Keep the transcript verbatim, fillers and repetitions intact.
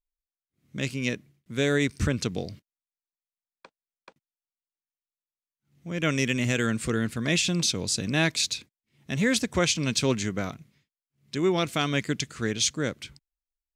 making it very printable. We don't need any header and footer information, so we'll say next. And here's the question I told you about. Do we want FileMaker to create a script?